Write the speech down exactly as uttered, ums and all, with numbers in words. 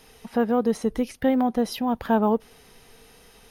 en faveur de cette expérimentation après avoir obtenu